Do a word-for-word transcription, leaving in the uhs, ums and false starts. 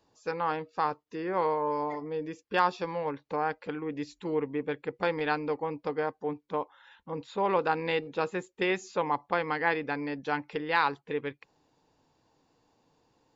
Se no, infatti, io mi dispiace molto eh, che lui disturbi perché poi mi rendo conto che appunto non solo danneggia se stesso, ma poi magari danneggia anche gli altri perché